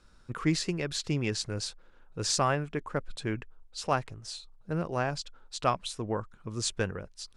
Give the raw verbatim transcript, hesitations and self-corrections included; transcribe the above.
Increasing abstemiousness, the sign of decrepitude, slackens, and at last stops the work of the spinnerets.